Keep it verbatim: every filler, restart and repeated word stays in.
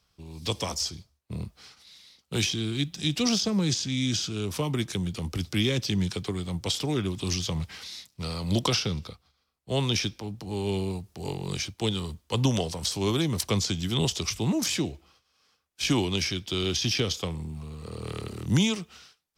дотаций. Значит, и, и то же самое и с фабриками, там, предприятиями, которые там построили, вот тот же самый э, Лукашенко. Он, значит, по, по, значит, понял, подумал там в свое время, в конце девяностых, что ну все, все, значит, сейчас там э, мир,